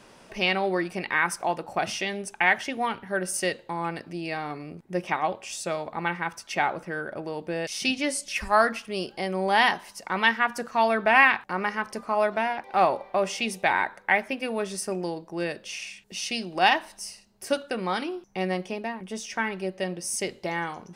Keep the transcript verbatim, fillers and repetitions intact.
panel where you can ask all the questions. I actually want her to sit on the um the couch, so I'm gonna have to chat with her a little bit. She just charged me and left. I'm gonna have to call her back. I'm gonna have to call her back. Oh, oh, she's back. I think it was just a little glitch. She left, took the money, and then came back. I'm just trying to get them to sit down.